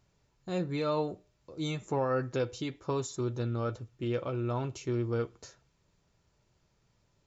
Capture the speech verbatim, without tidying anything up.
I will inform the people should not be allowed to vote.